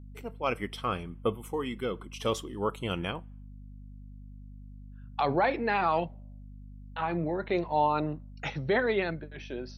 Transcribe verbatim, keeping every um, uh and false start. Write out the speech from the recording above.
taking up a lot of your time, but before you go, could you tell us what you're working on now? Uh, right now, I'm working on a very ambitious